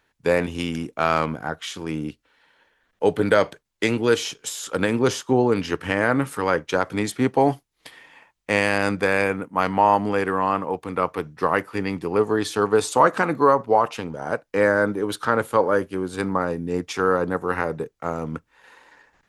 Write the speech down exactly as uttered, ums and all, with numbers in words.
Then he um, actually opened up English, an English school in Japan for like Japanese people. And then my mom later on opened up a dry cleaning delivery service. So I kind of grew up watching that, and it was kind of felt like it was in my nature. I never had um,